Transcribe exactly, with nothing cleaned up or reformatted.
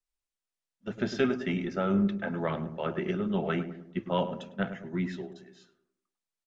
The facility is owned and run by the Illinois Department of Natural Resources.